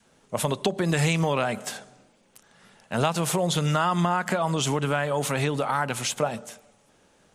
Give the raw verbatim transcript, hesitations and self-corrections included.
waarvan de top in de hemel reikt. En laten we voor ons een naam maken, anders worden wij over heel de aarde verspreid.